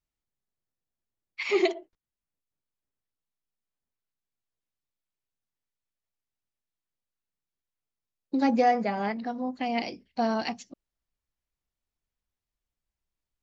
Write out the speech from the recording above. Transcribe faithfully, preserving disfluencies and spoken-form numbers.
Nggak jalan-jalan, kamu kayak eh,